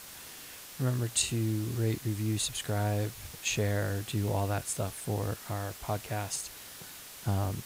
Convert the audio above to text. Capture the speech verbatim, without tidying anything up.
Remember to rate, review, subscribe, share, do all that stuff for our podcast. Um,